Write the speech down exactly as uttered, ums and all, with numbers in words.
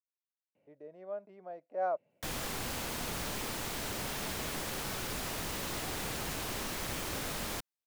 Did anyone see my cap?